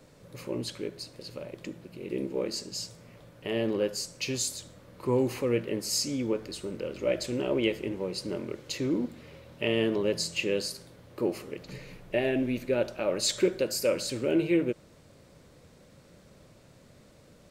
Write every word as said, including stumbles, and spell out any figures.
perform script, specify duplicate invoices, and let's just go for it and see what this one does, right? So now we have invoice number two, and let's just go for it. And we've got our script that starts to run here. But